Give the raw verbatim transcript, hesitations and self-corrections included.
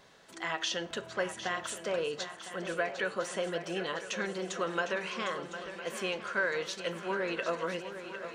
Action took place backstage when director Jose Medina turned into a mother hen as he encouraged and worried over his